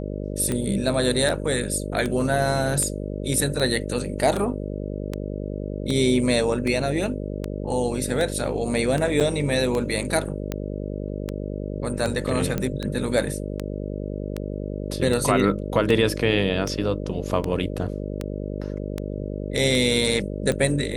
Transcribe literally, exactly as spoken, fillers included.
Sí, la mayoría, pues, algunas hice trayectos en carro y me devolvía en avión, o viceversa, o me iba en avión y me devolvía en carro, con tal de Ok. conocer diferentes lugares. Sí. Pero sí, ¿Cuál, cuál dirías que ha sido tu favorita? eh, depende.